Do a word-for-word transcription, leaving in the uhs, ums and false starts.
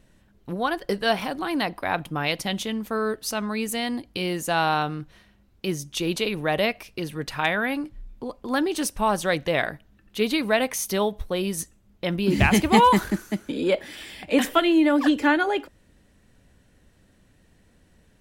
One of the, the headline that grabbed my attention for some reason is um, is J J Redick is retiring. L- let me just pause right there. J J Redick still plays N B A basketball? Yeah. It's funny, you know, he kind of like